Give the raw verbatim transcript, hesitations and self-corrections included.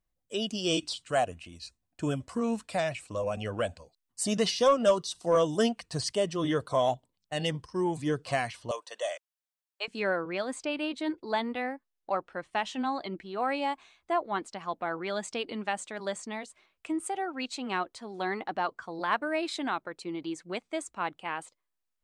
eighty-eight strategies to improve cash flow on your rentals. See the show notes for a link to schedule your call and improve your cash flow today. If you're a real estate agent, lender, or professional in Peoria that wants to help our real estate investor listeners, consider reaching out to learn about collaboration opportunities with this podcast